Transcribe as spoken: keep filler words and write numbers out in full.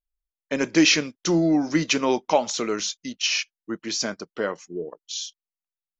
In addition, two regional councillors each represent a pair of wards.